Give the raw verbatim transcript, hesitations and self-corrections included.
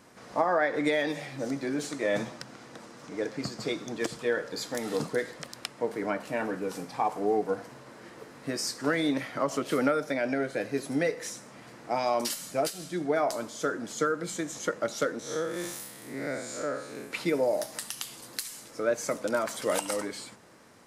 All right, again, let me do this again. You get a piece of tape, you can just stare at the screen real quick. Hopefully my camera doesn't topple over his screen. Also, too, another thing I noticed that his mix um, doesn't do well on certain surfaces, a certain peel off. So that's something else too I noticed.